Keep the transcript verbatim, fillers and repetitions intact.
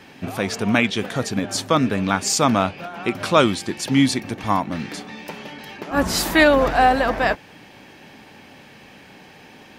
and faced a major cut in its funding last summer, it closed its music department. I just feel a little bit